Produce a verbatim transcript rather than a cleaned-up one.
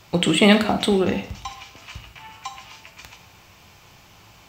我主线就卡住了耶。